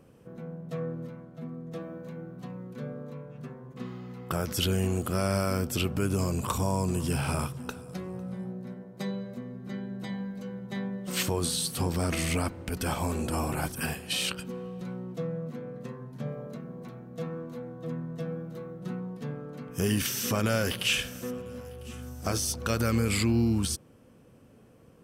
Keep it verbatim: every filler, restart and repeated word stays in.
قدر این قدر بدان خانه حق، فزت و رب به دهان دارد عشق. ای فلک از قدم روز